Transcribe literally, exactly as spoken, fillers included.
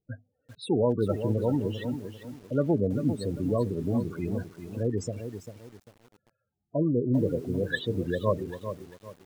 Så aldri hverken Randers, eller hvordan de utsendte jagere i bombeflyene greide seg. Alle underretninger skjedde via radio.